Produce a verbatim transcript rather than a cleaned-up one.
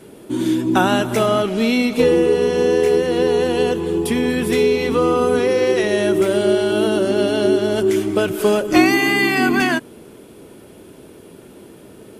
I thought we'd get to see forever, but forever